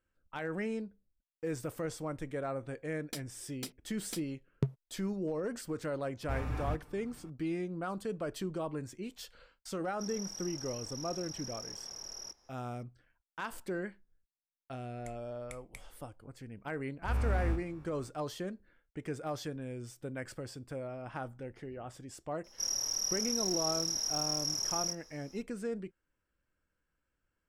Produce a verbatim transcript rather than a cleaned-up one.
Irene is the first one to get out of the inn and see to see two wargs, which are like giant dog things, being mounted by two goblins each, surrounding three girls, a mother and two daughters. Um, after, uh, fuck, what's your name? Irene. After Irene goes Elshin, because Elshin is the next person to uh, have their curiosity spark, bringing along um, Connor and Ikazin.